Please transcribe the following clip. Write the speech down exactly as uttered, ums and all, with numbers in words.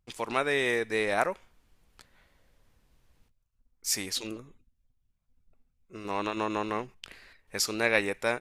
en forma de, de aro. Sí, es un... No, no, no, no, no. Es una galleta